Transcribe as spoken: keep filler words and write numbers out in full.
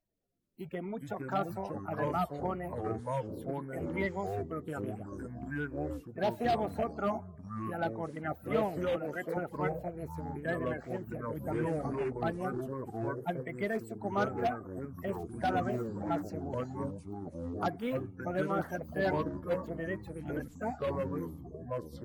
y que en muchos casos además pone en riesgo su propia vida. Gracias a vosotros y a la coordinación con el resto de fuerzas de seguridad y de emergencia que hoy también nos acompañan, Antequera y su comarca es cada vez más segura. Aquí podemos ejercer nuestro derecho de libertad